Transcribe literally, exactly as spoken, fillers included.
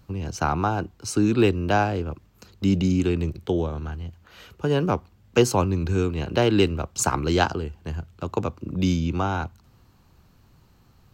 เนี่ยสามารถซื้อเลนส์ได้แบบดีๆเลยหนึ่งตัวประมาณนี้เพราะฉะนั้นแบบไปสอนหนึ่งเทอมเนี่ยได้เลนส์แบบสามระยะเลยนะครับแล้วก็แบบดีมาก